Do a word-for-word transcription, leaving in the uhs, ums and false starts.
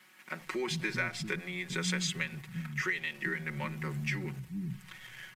and post-disaster needs assessment training during the month of June.